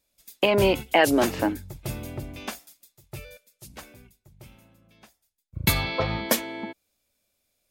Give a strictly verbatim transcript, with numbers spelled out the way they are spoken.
Amy Edmondson.